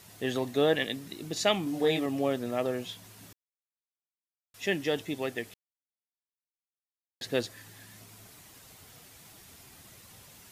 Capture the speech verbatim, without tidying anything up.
There's a good, and but some waver more than others. Shouldn't judge people like they're kids, because